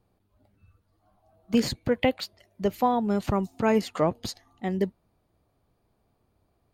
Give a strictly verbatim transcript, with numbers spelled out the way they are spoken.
This protects the farmer from price drops and the